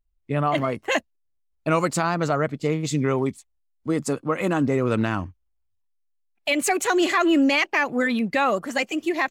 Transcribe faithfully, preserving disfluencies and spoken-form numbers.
You know, like, and over time, as our reputation grew, we've, we to, we're inundated with them now. And so tell me how you map out where you go, because I think you have